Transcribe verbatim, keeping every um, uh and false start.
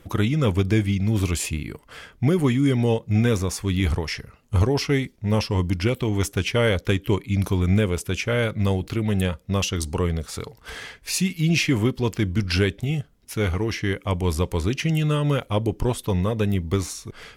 Україна веде війну з Росією. Ми воюємо не за свої гроші. Грошей нашого бюджету вистачає, та й то інколи не вистачає на утримання наших Збройних сил. Всі інші виплати бюджетні, це гроші або запозичені нами, або просто надані без